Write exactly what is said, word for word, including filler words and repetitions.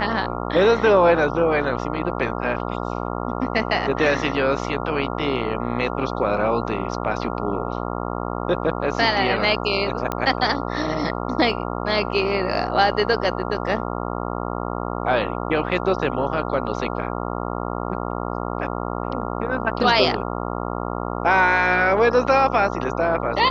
Eso estuvo bueno, estuvo bueno, sí me hizo pensar. Yo te voy a decir yo, ciento veinte metros cuadrados de espacio puro. Sin Para tierra. nada que ver. Nada que nada que ver. Va, te toca, te toca. A ver, ¿qué objeto se moja cuando seca? ¿Qué no está Toalla. Ah, bueno, estaba fácil, estaba fácil.